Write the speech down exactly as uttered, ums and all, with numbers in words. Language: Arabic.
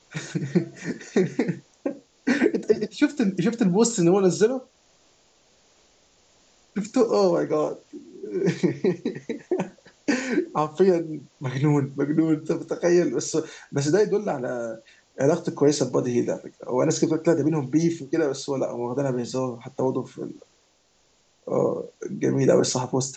انت انت شفت شفت البوست اللي هو نزله؟ شفته؟ اوه ماي جاد. حرفيا مجنون مجنون، انت متخيل؟ بس بس ده يدل على علاقته كويسه ببادي هيل على فكره. هو ناس كتير بتقول ده بينهم بيف وكده، بس هو لا، هو واخدينها بهزار حتى برضه في ال- اه جميل قوي الصراحه بوست.